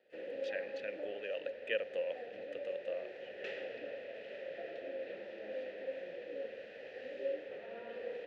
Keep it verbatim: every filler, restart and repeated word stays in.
sen, sen kuulijalle kertoo. Mutta tota,